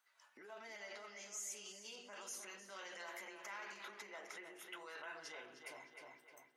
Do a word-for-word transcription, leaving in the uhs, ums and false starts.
L'uomo e le donne insigni per lo splendore della carità e di tutte le altre virtù evangeliche.